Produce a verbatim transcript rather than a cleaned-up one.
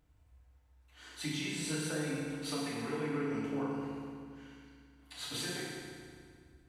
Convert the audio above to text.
See, Jesus is saying something really, really important. Specific.